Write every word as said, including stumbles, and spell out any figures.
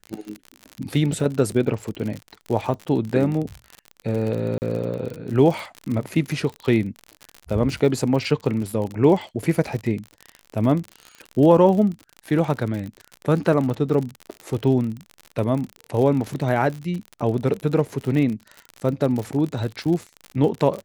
مم. في مسدس بيضرب فوتونات، وحطه مم. قدامه آه لوح ما- في في شقين، تمام، مش كده بيسموها الشق المزدوج، لوح وفي فتحتين، تمام، ووراهم في لوحة كمان. فانت لما تضرب فوتون، تمام، فهو المفروض هيعدي، او در- تضرب فوتونين، فانت المفروض هتشوف نقطة